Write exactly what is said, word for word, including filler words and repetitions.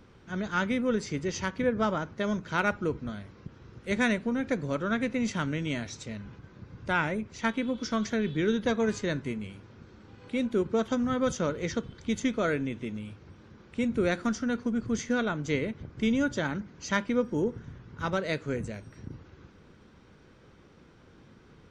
আমি আগেই বলেছি যে সাকিবের বাবা তেমন খারাপ লোক নয়, এখানে কোনো একটা ঘটনাকে তিনি সামনে নিয়ে আসছেন, তাই সাকিব অপু সংসারের বিরোধিতা করেছিলেন তিনি। কিন্তু প্রথম নয় বছর এসব কিছুই করেননি তিনি। কিন্তু এখন শুনে খুবই খুশি হলাম যে তিনিও চান সাকিব অপু আবার এক হয়ে যাক।